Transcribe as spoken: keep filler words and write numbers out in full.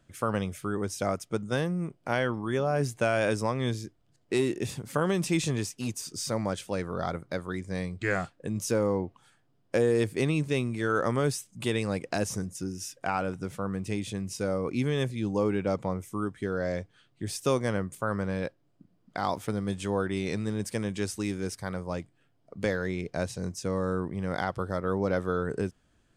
fermenting fruit with stouts, but then I realized that as long as it, fermentation just eats so much flavor out of everything. Yeah. And so if anything, you're almost getting like essences out of the fermentation. So even if you load it up on fruit puree, you're still going to ferment it out for the majority. And then it's going to just leave this kind of like berry essence or, you know, apricot or whatever. It's